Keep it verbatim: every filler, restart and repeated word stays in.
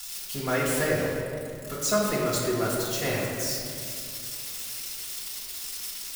He might fail, but something must be left to chance.